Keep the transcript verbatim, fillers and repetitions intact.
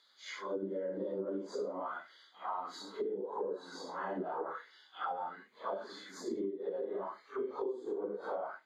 Whether they're, they're ready to put on um, some cable cords and some line network. Um, you know, as you can see, uh, you know, pretty close to what uh,